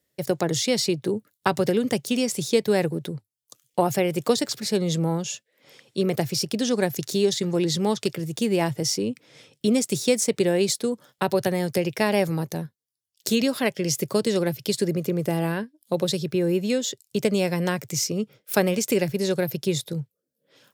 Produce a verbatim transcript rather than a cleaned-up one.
η αυτοπαρουσίασή του αποτελούν τα κύρια στοιχεία του έργου του. Ο αφαιρετικός εξπρεσιονισμός, η μεταφυσική του ζωγραφική, ο συμβολισμός και η κριτική διάθεση είναι στοιχεία της επιρροής του από τα νεωτερικά ρεύματα. Κύριο χαρακτηριστικό της ζωγραφικής του Δημήτρη Μηταρά, όπως έχει πει ο ίδιος, ήταν η αγανάκτηση, φανερή στη γραφή της ζωγραφικής του.